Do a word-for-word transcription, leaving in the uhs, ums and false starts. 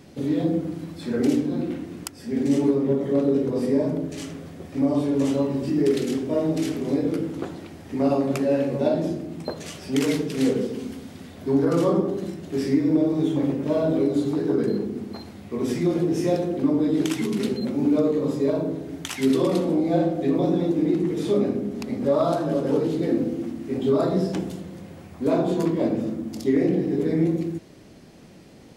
Bien, señora ministra, señor miembro del Tribunal Privado de Discapacidad, estimado señor embajador de Chile de España, señor estimadas autoridades locales, señoras y señores, de un gran honor recibir en manos de su majestad la reina Sofía Terrero. Lo recibo en especial en nombre de Chile, en un grado de capacidad y de toda una comunidad de no más de veinte mil personas enclavadas en la Patagonia chilena, entre valles, lagos y volcanes, que ven este premio